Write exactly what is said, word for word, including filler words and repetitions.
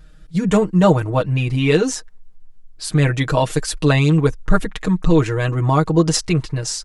You don't know in what need he is," Smerdjakov explained with perfect composure and remarkable distinctness.